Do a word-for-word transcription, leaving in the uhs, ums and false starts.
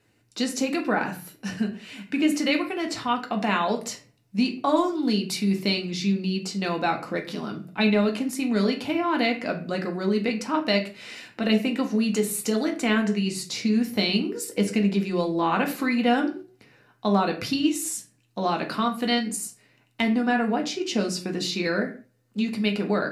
Just take a breath because today we're going to talk about the only two things you need to know about curriculum. I know it can seem really chaotic, like a really big topic, but I think if we distill it down to these two things, it's going to give you a lot of freedom, a lot of peace, a lot of confidence, and no matter what you chose for this year, you can make it work.